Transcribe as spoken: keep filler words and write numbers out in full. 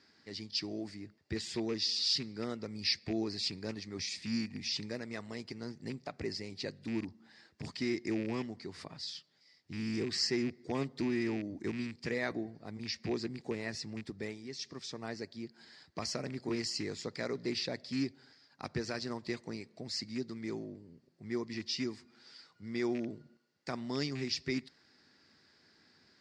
A gente ouve pessoas xingando a minha esposa, xingando os meus filhos, xingando a minha mãe que não, nem está presente. É duro, porque eu amo o que eu faço. E eu sei o quanto eu, eu me entrego. A minha esposa me conhece muito bem. E esses profissionais aqui passaram a me conhecer. Eu só quero deixar aqui, apesar de não ter conseguido o meu, o meu objetivo, o meu tamanho respeito